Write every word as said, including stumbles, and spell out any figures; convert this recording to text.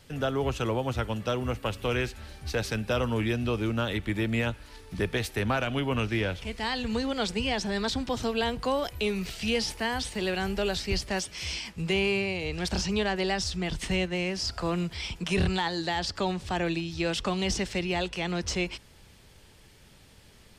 Luego se lo vamos a contar. Unos pastores se asentaron huyendo de una epidemia de peste. Mara, muy buenos días. ¿Qué tal? Muy buenos días. Además, un Pozo Blanco en fiestas, celebrando las fiestas de Nuestra Señora de las Mercedes, con guirnaldas, con farolillos, con ese ferial que anoche